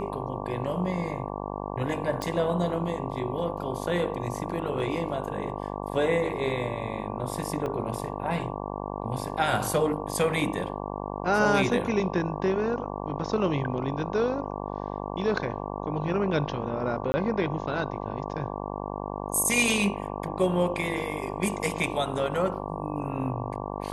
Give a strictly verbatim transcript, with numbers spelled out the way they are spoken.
como que no me... No le enganché la onda, no me llevó a causar y al principio lo veía y me atraía. Fue, eh, no sé si lo conoces. Ay, ¿cómo se...? Ah, Soul, Soul Eater. Ah, Soul ¿sabes que lo intenté ver? Me pasó lo mismo, lo intenté ver y lo dejé. Como que no me enganchó, la verdad. Pero hay gente que es muy fanática, ¿viste? Sí, como que, ¿viste? Es que cuando no...